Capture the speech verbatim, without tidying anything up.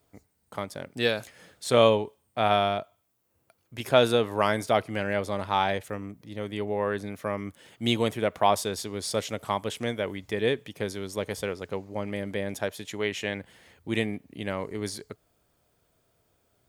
content. Yeah. So uh, because of Ryan's documentary, I was on a high from, you know, the awards and from me going through that process. It was such an accomplishment that we did it because it was, like I said, it was like a one man band type situation. We didn't, you know, it was